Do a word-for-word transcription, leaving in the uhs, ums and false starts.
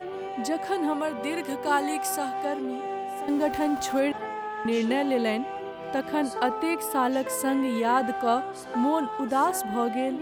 जखन हमर दीर्घकालिक सहकर्मी संगठन छोड़ि निर्णय लेलनि तखन एतेक सालक सङ्ग याद कऽ मोन उदास भऽ गेल।